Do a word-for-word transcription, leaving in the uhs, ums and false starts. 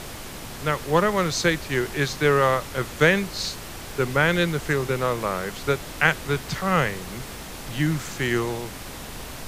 Now, what I want to say to you is there are events, the man in the field in our lives, that at the time you feel